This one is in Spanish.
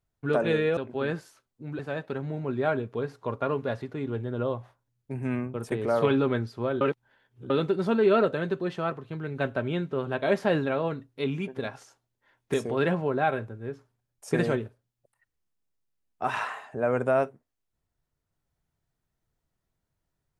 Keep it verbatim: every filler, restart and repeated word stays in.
Un bloque Tal. de oro, puedes, un, ¿sabes? Pero es muy moldeable, puedes cortar un pedacito y ir vendiéndolo. Ujú, sí, Porque claro. sueldo mensual. Pero no, no solo de oro, también te puedes llevar, por ejemplo, encantamientos, la cabeza del dragón, elitras. Te Sí, podrías volar, ¿entendés? ¿Qué te sí. llevarías? Ah, la verdad,